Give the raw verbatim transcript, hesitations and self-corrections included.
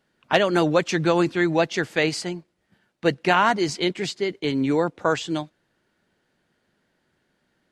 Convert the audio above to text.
I don't know what you're going through, what you're facing, but God is interested in your personal